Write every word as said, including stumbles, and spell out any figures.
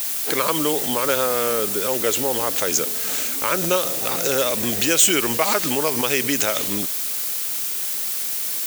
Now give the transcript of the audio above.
كنعملوا معناها انجاجمون مع فايزر. عندنا بيان سور من بعد المنظمه هي بيدها